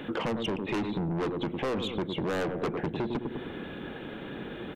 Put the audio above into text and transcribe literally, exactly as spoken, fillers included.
Consultation was the first which allowed the participants